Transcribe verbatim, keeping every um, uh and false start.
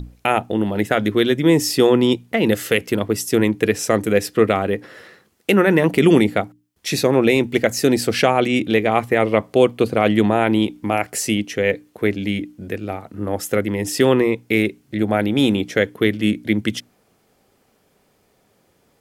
ha un'umanità di quelle dimensioni è in effetti una questione interessante da esplorare, e non è neanche l'unica. Ci sono le implicazioni sociali legate al rapporto tra gli umani maxi, cioè quelli della nostra dimensione, e gli umani mini, cioè quelli rimpiccioliti.